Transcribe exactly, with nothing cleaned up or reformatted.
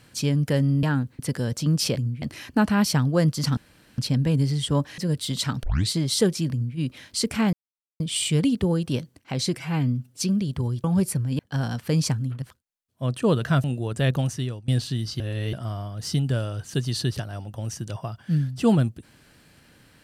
间跟让这个金钱。那他想问职场前辈的是说，这个职场是设计领域是看学历多一点还是看经历多一点，会怎么样呃分享您的？哦，就我的看法，我在公司有面试一些呃新的设计师想来我们公司的话，嗯，就我们